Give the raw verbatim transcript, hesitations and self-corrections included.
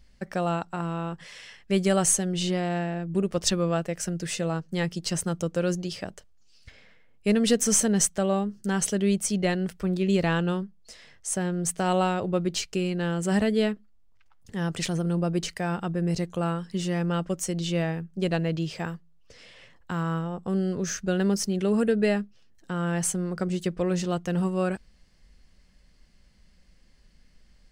čekala a věděla jsem, že budu potřebovat, jak jsem tušila, nějaký čas na to, to rozdýchat. Jenomže co se nestalo, následující den v pondělí ráno jsem stála u babičky na zahradě a přišla za mnou babička, aby mi řekla, že má pocit, že děda nedýchá. A on už byl nemocný dlouhodobě a já jsem okamžitě položila ten hovor.